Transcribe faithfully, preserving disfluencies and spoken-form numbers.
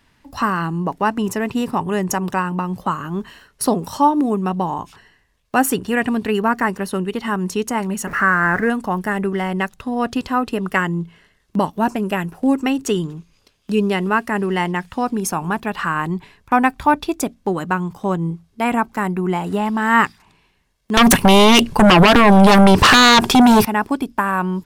ความบอกว่ามีเจ้าหน้าที่ของเรือนจำกลางบางขวางส่งข้อมูลมาบอกว่าสิ่งที่รัฐมนตรีว่าการกระทรวงยุติธรรมชี้แจงในสภาเรื่องของการดูแลนักโทษที่เท่าเทียมกันบอกว่าเป็นการพูดไม่จริงยืนยันว่าการดูแลนักโทษมีสองมาตรฐานเพราะนักโทษที่เจ็บป่วยบางคนได้รับการดูแลแย่มากนอกจากนี้คุณหมอวรงค์ยังมีภาพที่มีคณะผู้ติดตาม